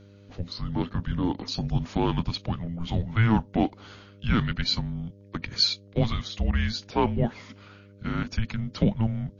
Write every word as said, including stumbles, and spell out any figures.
obviously not going to be a, a Sunderland fan at this point on result there, but yeah, maybe some, I guess, positive stories. Tamworth uh, taking Tottenham